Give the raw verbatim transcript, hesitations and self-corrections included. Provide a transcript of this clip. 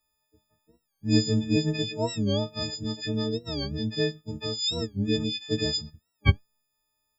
Wir sind wesentlich offener als Nationalparlamente und das sollten wir nicht vergessen.